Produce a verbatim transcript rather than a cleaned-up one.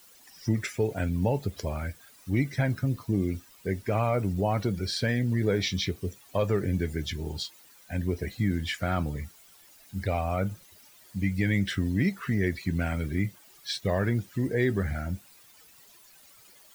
fruitful and multiply, we can conclude that God wanted the same relationship with other individuals and with a huge family. God, beginning to recreate humanity, starting through Abraham,